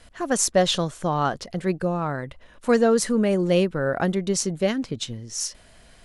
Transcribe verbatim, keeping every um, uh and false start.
Have a special thought and regard for those who may labor under disadvantages.